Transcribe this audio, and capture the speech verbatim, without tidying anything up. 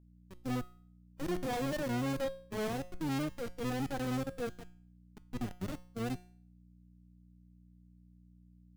പറയുന്നത്